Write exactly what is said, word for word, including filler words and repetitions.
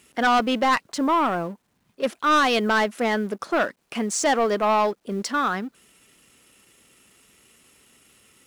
and I'll be back tomorrow, if I and my friend the clerk can settle it all in time."